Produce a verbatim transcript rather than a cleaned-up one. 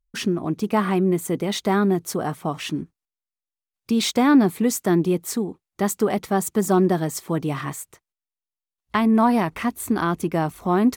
und die Geheimnisse der Sterne zu erforschen. Die Sterne flüstern dir zu, dass du etwas Besonderes vor dir hast. Ein neuer katzenartiger Freund